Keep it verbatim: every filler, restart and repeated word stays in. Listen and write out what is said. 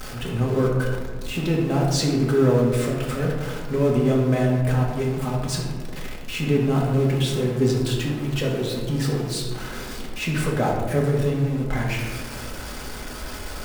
did no work. She did not see the girl in front of her, nor the young man copying opposite. She did not notice their visits to each other's easels. She forgot everything in the passion.